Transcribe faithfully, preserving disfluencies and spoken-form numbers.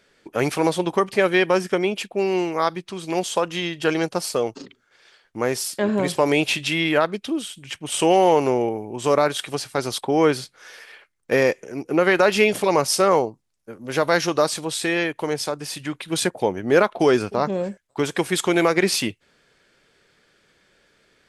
A inflamação do corpo tem a ver basicamente com hábitos não só de, de alimentação, mas Aham. principalmente de hábitos do tipo sono, os horários que você faz as coisas. É, n- na verdade, a inflamação eh, já vai ajudar se você começar a decidir o que você come. Primeira coisa, tá? Uhum. Coisa que eu fiz quando eu emagreci.